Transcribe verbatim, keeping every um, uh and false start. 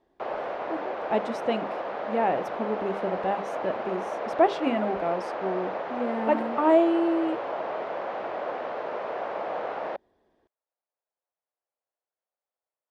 I just think, yeah, it's probably for the best that these, especially in all-girls school, yeah. like, I...